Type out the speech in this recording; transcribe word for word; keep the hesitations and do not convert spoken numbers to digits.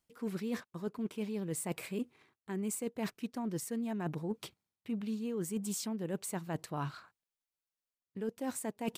Découvrir « Reconquérir le sacré », un essai percutant de Sonia Mabrouk, publié aux éditions de l'Observatoire. L'auteur s'attaque